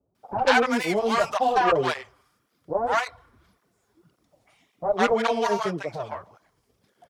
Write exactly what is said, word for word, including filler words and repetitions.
Adam and Eve learned the hard way, right? Right? We don't want to learn things the hard way.